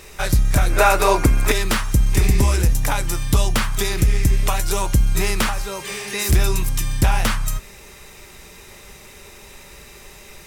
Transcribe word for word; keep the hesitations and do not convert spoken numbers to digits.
Когда долго тем, тем более, когда долго тем, поджог тем, сделан в Китае.